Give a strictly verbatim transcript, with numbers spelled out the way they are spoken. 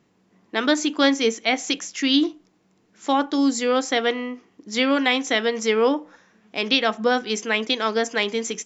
number sequence is S six three four two zero seven zero nine seven zero and date of birth is nineteen August nineteen sixty